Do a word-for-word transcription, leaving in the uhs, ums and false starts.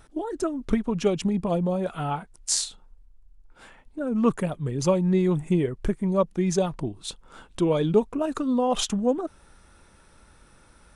Why don't people judge me by my acts? Now look at me as I kneel here, picking up these apples. Do I look like a lost woman?